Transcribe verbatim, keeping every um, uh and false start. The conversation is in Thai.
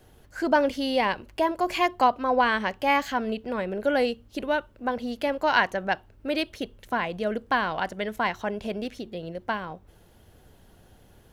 คือบางทีอ่ะแก้มก็แค่ก๊อปมาวางค่ะแก้คำนิดหน่อยมันก็เลยคิดว่าบางทีแก้มก็อาจจะแบบไม่ได้ผิดฝ่ายเดียวหรือเปล่าอาจจะเป็นฝ่ายคอนเทนต์ที่ผิดอย่างนี้หรือเปล่า